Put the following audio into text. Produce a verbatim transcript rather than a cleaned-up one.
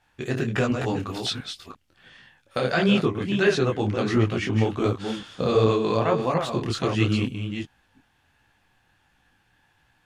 это гонконговцы. Они не только китайцы, я напомню, там живет очень много э, арабов, арабского происхождения и